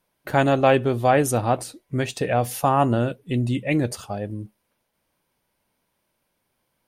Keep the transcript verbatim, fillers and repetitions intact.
keinerlei Beweise hat, möchte er Fahne in die Enge treiben.